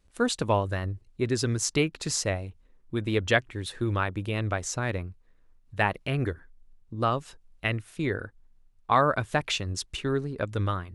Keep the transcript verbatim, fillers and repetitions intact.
First of all, then, it is a mistake to say, with the objectors whom I began by citing, that anger, love, and fear are affections purely of the mind.